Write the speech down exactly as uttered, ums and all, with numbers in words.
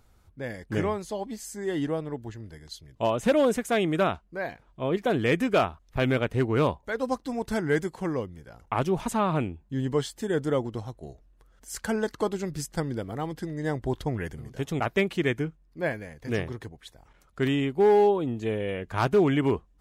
네, 그런 네. 서비스의 일환으로 보시면 되겠습니다. 어, 새로운 색상입니다. 네. 어, 일단 레드가 발매가 되고요. 빼도 박도 못할 레드 컬러입니다. 아주 화사한. 유니버시티 레드라고도 하고. 스칼렛과도 좀 비슷합니다만 아무튼 그냥 보통 레드입니다. 대충 나땡키 레드? 네네, 대충 네. 그렇게 봅시다. 그리고 이제 가드 올리브.